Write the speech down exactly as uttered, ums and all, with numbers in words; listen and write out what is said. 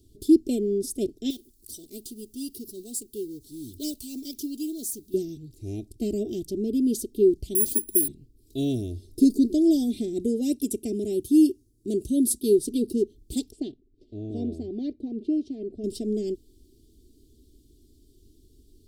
ที่เป็น step up ของ activity คือคำว่า skill เราทำ activity ทั้งหมดสิบอย่างแต่เราอาจจะไม่ได้มีสกิลทั้งสิบอย่างคือคุณต้องลองหาดูว่ากิจกรรมอะไรที่มันเพิ่มสกิลสกิลคือทักษะความสามารถความเชี่ยวชาญความชำนาญ